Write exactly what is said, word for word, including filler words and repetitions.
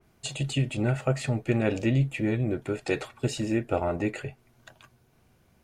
Les constitutifs d'une infraction pénale délictuelle ne peuvent être précisés par un décret.